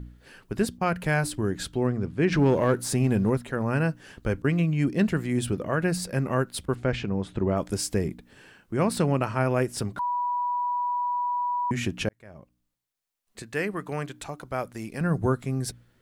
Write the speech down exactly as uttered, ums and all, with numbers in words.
With this podcast, we're exploring the visual art scene in North Carolina by bringing you interviews with artists and arts professionals throughout the state. We also want to highlight some you should check out. Today, we're going to talk about the inner workings